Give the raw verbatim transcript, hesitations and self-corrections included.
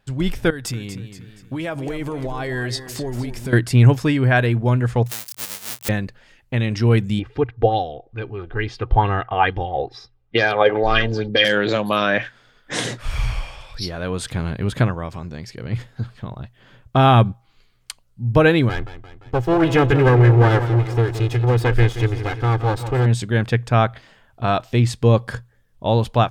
Week thirteen. We have waiver wires for week thirteen. Hopefully you had a wonderful weekend and enjoyed the football that was graced upon our eyeballs. Yeah, like Lions and Bears. Oh my. Yeah, that was kind of it was kind of rough on Thanksgiving. I'm not gonna lie. Um, but anyway, before we jump into our waiver wire for week thirteen, check the website fantasy jimmys dot com. Follow us Twitter, Instagram, TikTok, uh, Facebook, all those platforms.